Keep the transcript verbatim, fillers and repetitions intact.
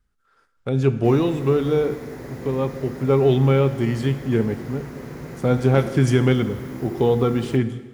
Bence boyoz böyle bu kadar popüler olmaya değecek bir yemek mi? Sence herkes yemeli mi? Bu konuda bir şey